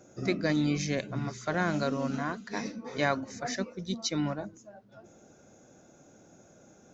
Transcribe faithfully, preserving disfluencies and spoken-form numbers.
uteganyije amafaranga runaka yagufasha kugikemura